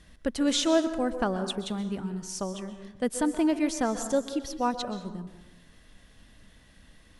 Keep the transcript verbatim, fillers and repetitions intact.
But to assure the poor fellows, rejoined the honest soldier, that something of yourself still keeps watch over them,